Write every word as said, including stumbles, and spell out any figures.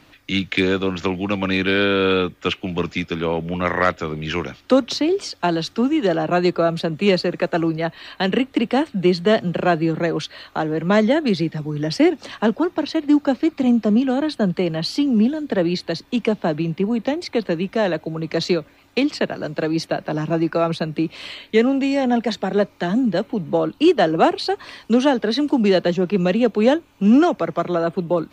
i que, doncs, d'alguna manera t'has convertit allò en una rata d'emissora. Tots ells a l'estudi de la ràdio que vam sentir a SER Catalunya. Enric Tricaz des de Ràdio Reus. Albert Malla visita avui la SER, el qual, per cert, diu que ha fet trenta mil hores d'antena, cinc mil entrevistes i que fa vint-i-vuit anys que es dedica a la comunicació. Ell serà l'entrevistat a la ràdio que vam sentir. I en un dia en el que es parla tant de futbol i del Barça, nosaltres hem convidat a Joaquim Maria Puyal no per parlar de futbol,